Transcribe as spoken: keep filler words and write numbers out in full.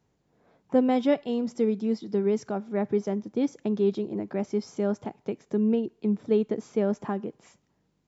the measure aims to reduce the risk of representatives engaging in aggressive sales tactics to meet inflated sales targets